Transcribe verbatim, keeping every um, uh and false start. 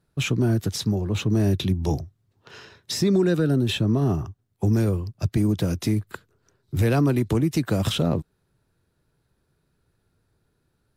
לא שומע את עצמו, לא שומע את ליבו. שימו לב אל הנשמה, אומר הפיוט העתיק, ולמה לי פוליטיקה עכשיו?